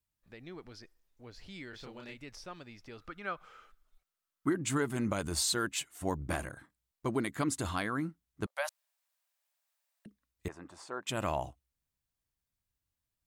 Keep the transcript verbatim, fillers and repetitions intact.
they knew it was was here, so when they did some of these deals. But, you know... We're driven by the search for better. But when it comes to hiring, the best isn't to search at all.